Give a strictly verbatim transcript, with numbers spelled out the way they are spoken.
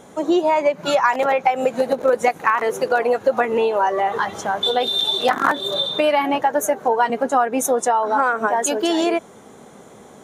ही है, जबकि आने वाले टाइम में जो जो प्रोजेक्ट आ रहे हैं उसके अकॉर्डिंग अब तो बढ़ने ही वाला है। अच्छा, तो लाइक यहाँ पे रहने का तो सिर्फ होगा नहीं, कुछ और भी सोचा होगा? हाँ हाँ, क्योंकि ये